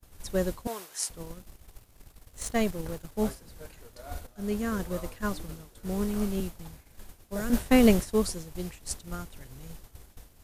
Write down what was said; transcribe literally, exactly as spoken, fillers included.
It's where the corn was stored, the stable where the horses were kept, and the yard where the cows were milked morning and evening were unfailing sources of interest to Martha and me.